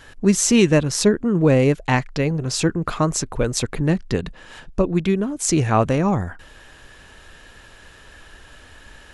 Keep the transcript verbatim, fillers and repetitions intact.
We see that a certain way of acting and a certain consequence are connected, but we do not see how they are.